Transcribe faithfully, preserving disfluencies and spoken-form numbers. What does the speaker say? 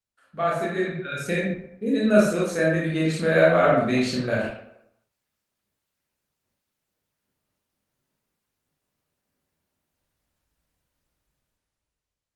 Bahsedelim. Senin nasıl? Sende bir gelişmeler var mı? Değişimler?